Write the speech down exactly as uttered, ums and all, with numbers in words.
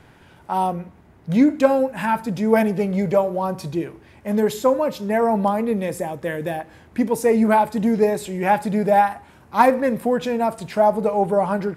Um, you don't have to do anything you don't want to do. And there's so much narrow-mindedness out there that people say you have to do this or you have to do that. I've been fortunate enough to travel to over one hundred